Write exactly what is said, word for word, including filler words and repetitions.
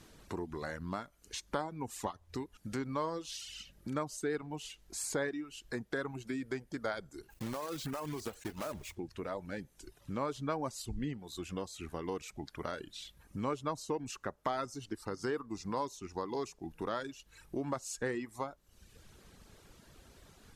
O problema está no facto de nós não sermos sérios em termos de identidade. Nós não nos afirmamos culturalmente. Nós não assumimos os nossos valores culturais. Nós não somos capazes de fazer dos nossos valores culturais uma seiva